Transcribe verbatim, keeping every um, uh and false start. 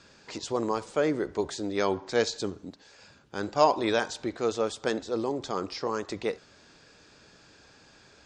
It's one of my favourite books in the Old Testament, and partly that's because I've spent a long time trying to get